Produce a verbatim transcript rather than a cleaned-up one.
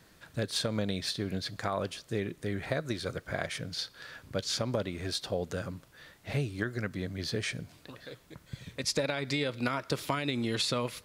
that so many students in college, they, they have these other passions, but somebody has told them, hey, you're going to be a musician. It's that idea of not defining yourself